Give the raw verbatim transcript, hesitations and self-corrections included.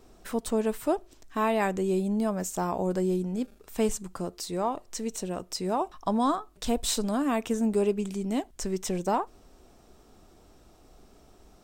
Fotoğrafı her yerde yayınlıyor, mesela orada yayınlayıp Facebook'a atıyor, Twitter'a atıyor. Ama caption'ı herkesin görebildiğini Twitter'da